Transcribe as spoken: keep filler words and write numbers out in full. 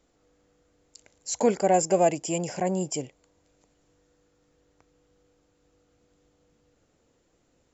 сколько раз говорить я не хранитель